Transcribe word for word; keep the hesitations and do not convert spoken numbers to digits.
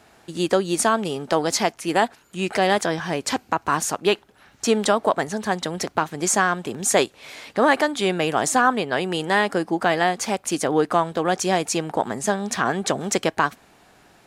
二到二三年度嘅赤字呢，預計呢就係七百八十億，佔咗國民生產總值百分之三點四。咁喺跟住未來三年裏面呢，佢估計呢赤字就會降到呢只係佔國民生產總值嘅百